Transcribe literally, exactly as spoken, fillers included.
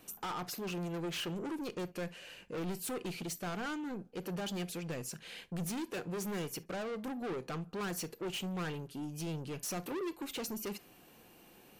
А обслуживание на высшем уровне – это лицо их ресторана, это даже не обсуждается. Где-то, вы знаете, правило другое, там платят очень маленькие деньги сотруднику, в частности,